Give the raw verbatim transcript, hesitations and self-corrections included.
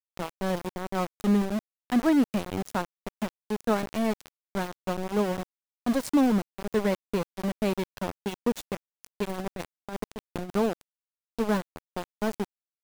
early in the afternoon, and when he came in sight of the camp, he saw an airy ground on the lawn, and a small man with a red beard and a faded khaki bush jacket sitting on the bench by the kitchen door. The rat was quite fuzzy.